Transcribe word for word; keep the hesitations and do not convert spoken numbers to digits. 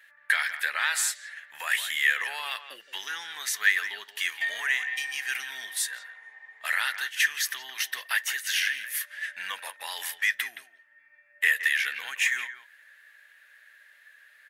Как-то раз Вахиероа уплыл на своей лодке в море и не вернулся. Рата чувствовал, что отец жив, но попал в беду. Этой же ночью